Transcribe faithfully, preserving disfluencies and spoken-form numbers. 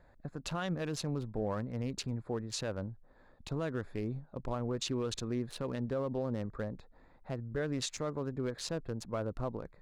At the time Edison was born, in eighteen forty-seven, telegraphy, upon which he was to leave so indelible an imprint, had barely struggled into acceptance by the public.